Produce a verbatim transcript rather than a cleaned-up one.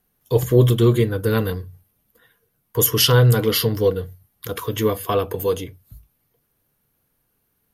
O wpół do drugiej nad ranem posłyszałem nagle szum wody. Nadchodziła fala powodzi.